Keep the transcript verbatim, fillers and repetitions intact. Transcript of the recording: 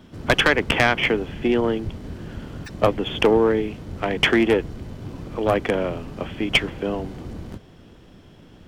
I try to capture the feeling of the story. I treat it like a, a feature film.